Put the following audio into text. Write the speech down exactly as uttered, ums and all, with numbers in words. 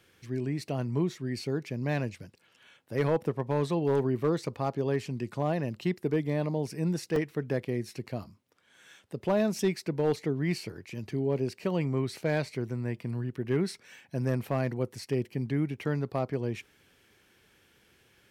released on moose research and management. They hope the proposal will reverse a population decline and keep the big animals in the state for decades to come. The plan seeks to bolster research into what is killing moose faster than they can reproduce, and then find what the state can do to turn the population.